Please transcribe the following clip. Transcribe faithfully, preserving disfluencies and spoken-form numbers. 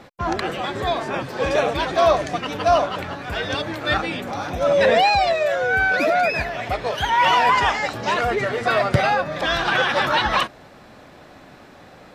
Paquito, Paquito. I love you, baby. Paco.